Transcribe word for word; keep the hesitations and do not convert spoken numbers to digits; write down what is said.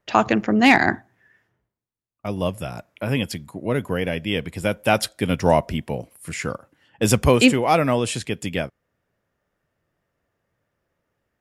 talking from there. I love that. I think it's a what a great idea, because that that's going to draw people for sure, as opposed if, to I don't know, let's just get together.